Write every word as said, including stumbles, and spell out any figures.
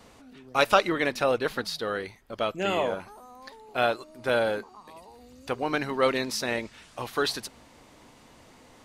I thought you were going to tell a different story about no. the uh, uh, the the woman who wrote in saying, "Oh, first it's